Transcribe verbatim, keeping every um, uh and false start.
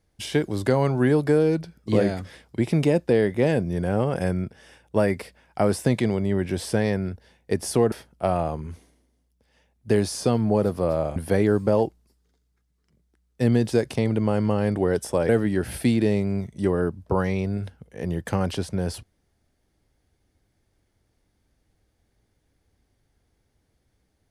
shit was going real good. Like, yeah. we can get there again, you know? And like, I was thinking when you were just saying, it's sort of, um, there's somewhat of a conveyor belt image that came to my mind where it's like, whatever you're feeding your brain and your consciousness,